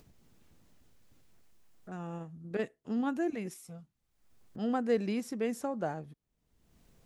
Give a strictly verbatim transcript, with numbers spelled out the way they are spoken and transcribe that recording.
Ah, be- uma delícia. Uma delícia e bem saudável.